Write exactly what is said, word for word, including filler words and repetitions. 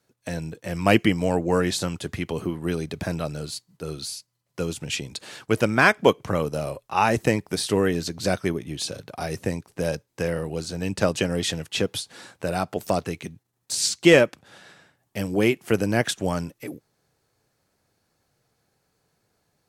and and might be more worrisome to people who really depend on those those those machines. With the MacBook Pro, though, I think the story is exactly what you said. I think that there was an Intel generation of chips that Apple thought they could skip and wait for the next one. It,